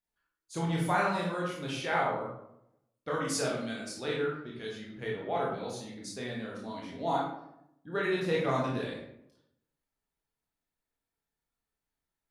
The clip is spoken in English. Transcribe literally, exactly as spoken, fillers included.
So when you finally emerge from the shower, thirty-seven minutes later, because you paid a water bill so you can stay in there as long as you want, you're ready to take on the day.